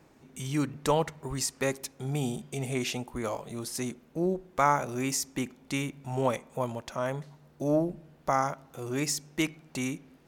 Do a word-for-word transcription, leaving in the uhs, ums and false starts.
You don't respect me in Haitian Creole. You say ou pas respecter moi. One more time. Ou pas respecter